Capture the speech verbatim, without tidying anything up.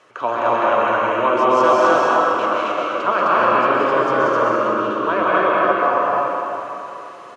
Calling out was a time.